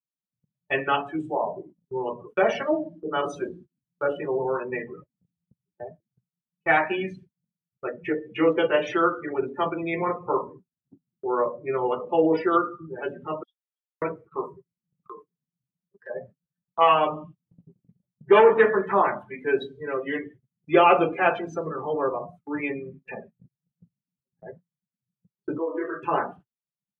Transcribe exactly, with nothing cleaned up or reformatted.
and not too sloppy. We want a professional, but not a suit, especially in a lower end neighborhood. Okay? Khakis, like Joe's got that shirt, you know, with his company name on it, perfect. Or a, you know, like a polo shirt that has your company on it, perfect. perfect. Okay. Um, go at different times because you know you're, the odds of catching someone at home are about three in ten. Okay. So go at different times.